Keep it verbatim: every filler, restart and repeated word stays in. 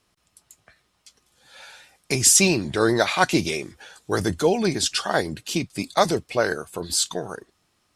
A scene during a hockey game where the goalie is trying to keep the other player from scoring.